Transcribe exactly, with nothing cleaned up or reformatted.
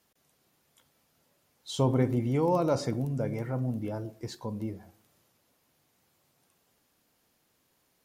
Sobrevivió a la Segunda Guerra Mundial escondida.